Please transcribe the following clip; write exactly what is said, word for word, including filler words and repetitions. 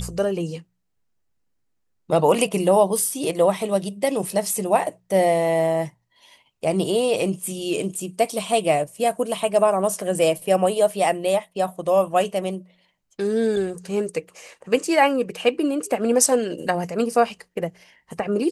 مفضله ليا. ما بقولك اللي هو بصي اللي هو حلوه جدا، وفي نفس الوقت آه، يعني ايه، انتي انتي بتاكلي حاجه فيها كل حاجه بقى، عناصر غذائيه، فيها ميه، فيها املاح، فيها خضار، فيتامين. امم فهمتك. طب انت يعني بتحبي ان انت تعملي مثلا، لو هتعملي فواحك كده، هتعمليه